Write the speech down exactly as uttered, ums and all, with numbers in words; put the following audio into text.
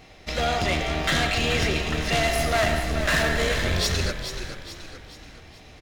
Loving, like easy, fast life, I live it.